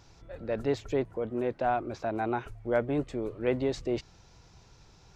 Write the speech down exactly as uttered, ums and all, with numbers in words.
the district coordinator, Mister Nana. We have been to radio stations.